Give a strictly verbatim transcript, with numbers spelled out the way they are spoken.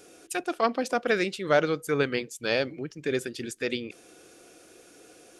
de certa forma, pode estar presente em vários outros elementos, né? Muito interessante eles terem